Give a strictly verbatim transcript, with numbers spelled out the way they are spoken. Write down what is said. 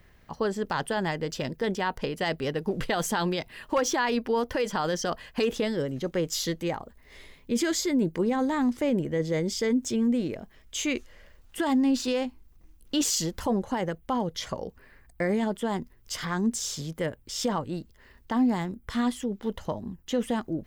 或者是把赚来的钱更加赔在别的股票上面，或下一波退潮的时候，黑天鹅你就被吃掉了。也就是你不要浪费你的人生精力啊，去赚那些一时痛快的报酬，而要赚长期的效益。当然趴数不同，就算五